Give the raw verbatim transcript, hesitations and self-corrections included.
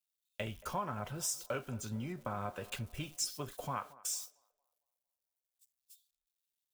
A con artist opens a new bar that competes with Quark's.